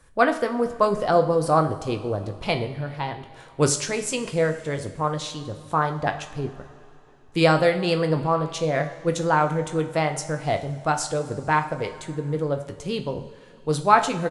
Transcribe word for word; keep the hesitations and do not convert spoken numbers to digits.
One of them, with both elbows on the table and a pen in her hand, was tracing characters upon a sheet of fine Dutch paper. The other, kneeling upon a chair, which allowed her to advance her head and bust over the back of it to the middle of the table, was watching her